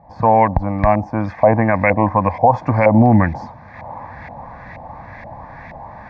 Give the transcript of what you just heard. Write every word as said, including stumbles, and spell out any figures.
swords and lances, fighting a battle for the horse to have movements.